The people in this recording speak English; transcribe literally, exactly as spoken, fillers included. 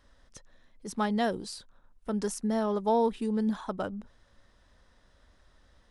is my nose from the smell of all human hubbub.